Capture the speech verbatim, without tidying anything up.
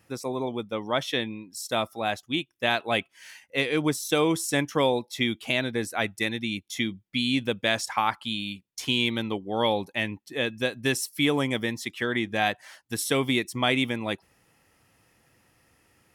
this a little with the Russian stuff last week, that like it, it was so central to Canada's identity to be the best hockey team in the world, and uh, th- this feeling of insecurity that the Soviets might even like